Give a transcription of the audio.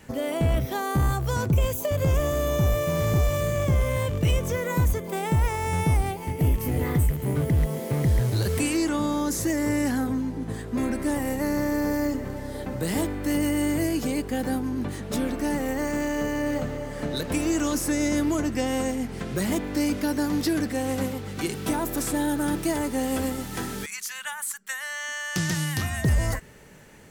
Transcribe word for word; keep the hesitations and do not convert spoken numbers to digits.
देखा वो किसने बीच रास्ते, बीच रास्ते लकीरों से हम मुड़ गए, बहकते ये कदम जुड़ गए, लकीरों से मुड़ गए, बहकते कदम जुड़ गए, ये क्या फसाना कह गए बीच रास्ते।